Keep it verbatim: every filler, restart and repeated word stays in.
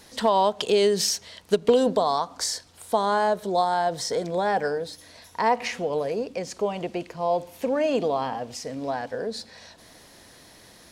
Talk is the blue box, Five Lives in Letters. Actually, it's going to be called Three Lives in Letters.